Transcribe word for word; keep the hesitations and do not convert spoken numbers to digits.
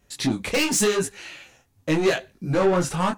two cases, and yet no one's talking